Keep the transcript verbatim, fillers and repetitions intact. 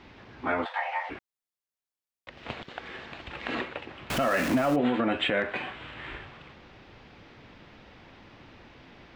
All right, now what we're going to check